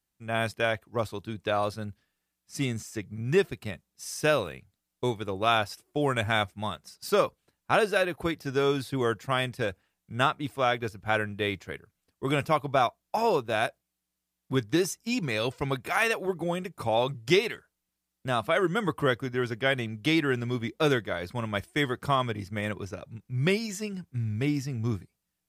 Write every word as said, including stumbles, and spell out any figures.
NASDAQ, Russell two thousand, seeing significant selling over the last four and a half months. So how does that equate to those who are trying to not be flagged as a pattern day trader? We're going to talk about all of that with this email from a guy that we're going to call Gator. Now, if I remember correctly, there was a guy named Gator in the movie Other Guys, one of my favorite comedies, man. It was an amazing, amazing movie.